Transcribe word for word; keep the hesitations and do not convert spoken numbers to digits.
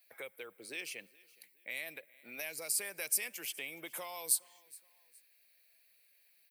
up their position. And, and as I said, that's interesting because